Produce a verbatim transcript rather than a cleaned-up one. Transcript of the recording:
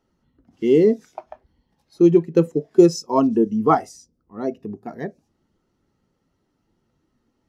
Okay. So, jom kita fokus on the device. Alright, kita buka kan.